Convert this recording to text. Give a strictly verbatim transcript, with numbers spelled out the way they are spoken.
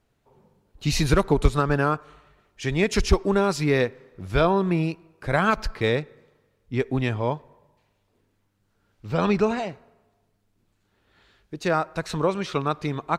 Tisíc rokov to znamená, že niečo, čo u nás je veľmi krátke, je u neho veľmi dlhé. Viete, ja tak som rozmýšľal nad tým,